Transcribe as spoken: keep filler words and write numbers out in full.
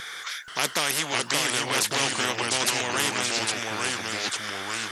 I thought he would be there. Wes Welker of the Baltimore Ravens.